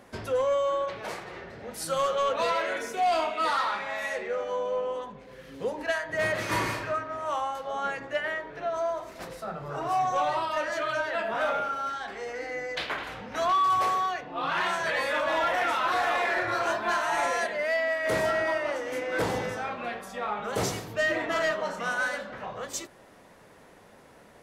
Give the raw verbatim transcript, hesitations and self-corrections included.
Tu un solo desiderio, un grande libro nuovo è dentro, nuovo è dentro il mare, noi non ci fermeremo mai, non ci